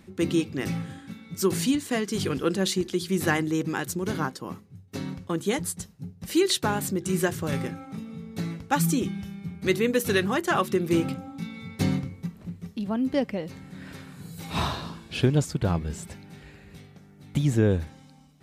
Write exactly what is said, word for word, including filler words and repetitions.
begegnen. So vielfältig und unterschiedlich wie sein Leben als Moderator. Und jetzt viel Spaß mit dieser Folge. Basti, mit wem bist du denn heute auf dem Weg? Yvonne Birkel. Schön, dass du da bist. Diese